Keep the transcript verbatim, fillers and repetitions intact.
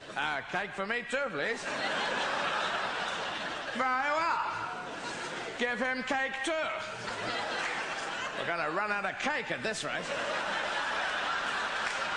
Uh, cake for me too, please. Very well. Give him cake too. We're going to run out of cake at this rate.